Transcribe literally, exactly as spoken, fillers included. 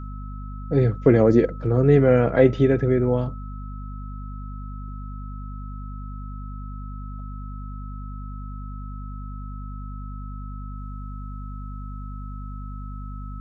哎呀，不了解，可能那边 I T 的特别多。